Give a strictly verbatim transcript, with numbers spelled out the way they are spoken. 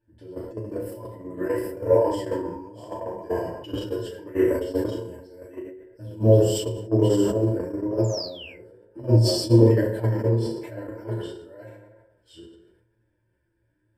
because I think they're fucking great. They're also out there just as great as lesbians, as most supporters of them. And some of their kinds of characters, right? So